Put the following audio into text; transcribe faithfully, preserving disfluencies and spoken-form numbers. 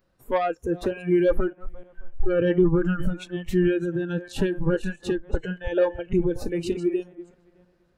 Fast section we refer to a radio button functionality rather than a check button. Check button allow multiple selection within